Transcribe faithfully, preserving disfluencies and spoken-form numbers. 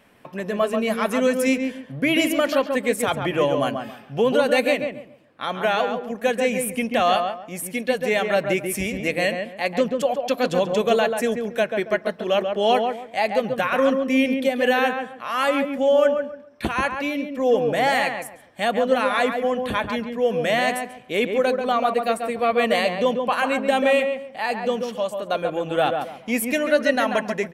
আপনাদের মাঝে নিয়ে হাজির হয়েছি বিডি স্মার্ট শপ থেকে সাব্বির রহমান। বন্ধুরা দেখেন, আমরা উপরকার যে স্ক্রিনটা স্ক্রিনটা যে আমরা দেখছি, দেখেন একদম চকচকা ঝকঝকা লাগছে। উপরকার পেপারটা তোলার পর একদম দারুণ তিন ক্যামেরার আইফোন থার্টিন প্রো ম্যাক্স। হ্যাঁ বন্ধুরা, আইফোন থার্টিন প্রো ম্যাক্স এই প্রোডাক্টগুলো আমাদের কাছ থেকে পাবেন একদম পানির দামে, একদম সস্তা দামে। বন্ধুরা স্ক্রিনে যে নাম্বারটি